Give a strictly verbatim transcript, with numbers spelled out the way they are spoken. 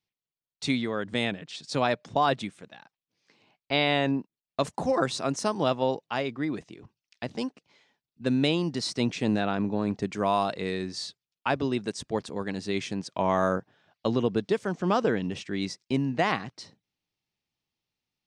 to your advantage. So I applaud you for that. And of course, on some level, I agree with you. I think the main distinction that I'm going to draw is I believe that sports organizations are a little bit different from other industries in that